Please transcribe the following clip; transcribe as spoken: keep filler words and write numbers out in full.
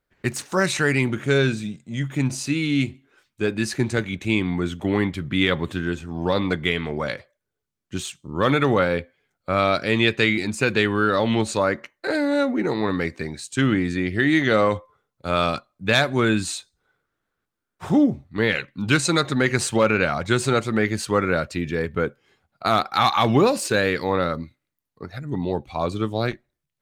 It's frustrating because you can see that this Kentucky team was going to be able to just run the game away. Just run it away. Uh, and yet they instead they were almost like, eh, we don't want to make things too easy. Here you go. Uh, that was, whew, man, just enough to make us sweat it out. Just enough to make us sweat it out, T J. But uh, I, I will say on a on kind of a more positive light,